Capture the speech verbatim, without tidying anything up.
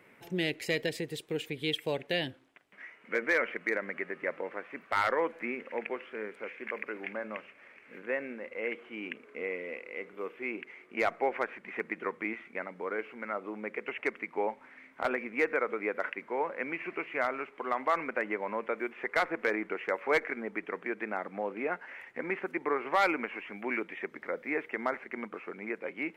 Με εξέταση της προσφυγής Φόρτε. Βεβαίως πήραμε και τέτοια απόφαση, παρότι όπως σας είπα προηγουμένως δεν έχει ε, εκδοθεί η απόφαση της Επιτροπής για να μπορέσουμε να δούμε και το σκεπτικό αλλά και ιδιαίτερα το διατακτικό. Εμείς ούτως ή άλλως προλαμβάνουμε τα γεγονότα, διότι σε κάθε περίπτωση αφού έκρινε η Επιτροπή ότι είναι αρμόδια, εμείς θα την προσβάλλουμε στο Συμβούλιο της Επικρατείας και μάλιστα και με προσωρινή διαταγή